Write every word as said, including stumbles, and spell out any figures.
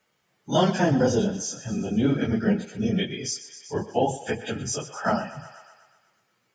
Longtime residents and the new immigrant communities were both victims of crime.